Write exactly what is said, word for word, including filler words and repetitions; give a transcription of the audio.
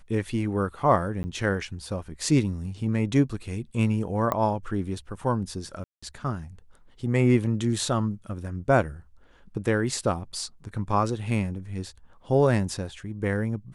If he work hard and cherish himself exceedingly, he may duplicate any or all previous performances of his kind. He may even do some of them better, but there he stops, the composite hand of his whole ancestry bearing